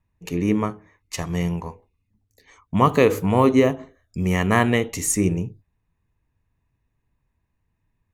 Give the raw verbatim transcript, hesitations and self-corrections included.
kilima cha Mengo. Mwaka elfu moja mia nane tisini